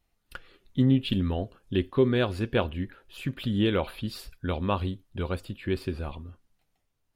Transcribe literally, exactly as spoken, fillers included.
Inutilement, les commères éperdus suppliaient leurs fils, leurs maris, de restituer ces armes.